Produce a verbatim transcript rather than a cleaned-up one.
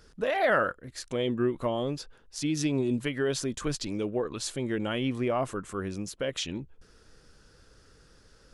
"There!" exclaimed Root Collins, seizing and vigorously twisting the wartless finger naively offered for his inspection.